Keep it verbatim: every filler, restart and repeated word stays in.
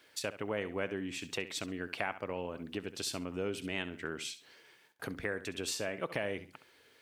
stepped away, whether you should take some of your capital and give it to some of those managers compared to just saying, okay,